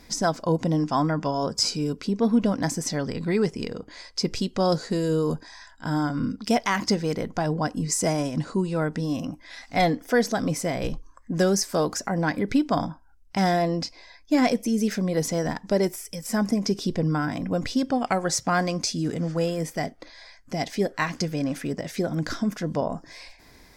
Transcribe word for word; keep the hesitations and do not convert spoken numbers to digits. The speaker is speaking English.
yourself open and vulnerable to people who don't necessarily agree with you, to people who um, get activated by what you say and who you're being. And first, let me say, those folks are not your people. And yeah, it's easy for me to say that, but it's it's something to keep in mind. When people are responding to you in ways that that feel activating for you, that feel uncomfortable,